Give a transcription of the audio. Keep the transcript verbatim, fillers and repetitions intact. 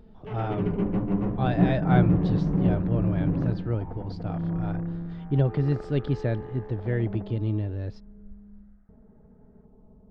Um, I, I, I'm just, yeah, I'm blown away. I'm, that's really cool stuff. Uh, you know, because it's like you said at the very beginning of this,